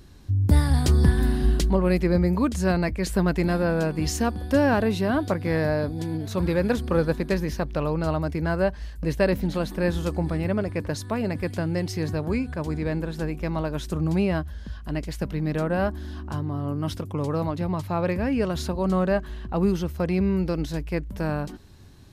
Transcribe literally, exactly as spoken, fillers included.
Molt bona nit i benvinguts en aquesta matinada de dissabte, ara ja, perquè som divendres, però de fet és dissabte a la una de la matinada. Des d'ara fins a les tres us acompanyarem en aquest espai, en aquest Tendències d'avui, que avui divendres dediquem a la gastronomia en aquesta primera hora amb el nostre col·laborador, amb el Jaume Fàbrega, i a la segona hora avui us oferim doncs, aquest... Eh,